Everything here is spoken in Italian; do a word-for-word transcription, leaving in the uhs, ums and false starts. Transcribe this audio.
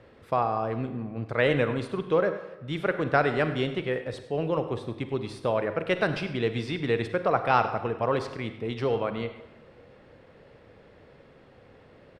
fa un, un trainer, un istruttore, di frequentare gli ambienti che espongono questo tipo di storia, perché è tangibile, è visibile rispetto alla carta con le parole scritte. I giovani